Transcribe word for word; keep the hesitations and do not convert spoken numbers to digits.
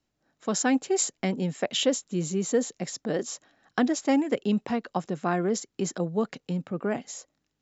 For scientists and infectious diseases experts, understanding the impact of the virus is a work in progress.